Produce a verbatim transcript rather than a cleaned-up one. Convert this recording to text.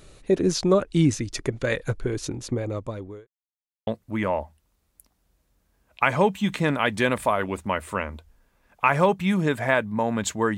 It is not easy to convey a person's manner by word. We all. I hope you can identify with my friend. I hope you have had moments where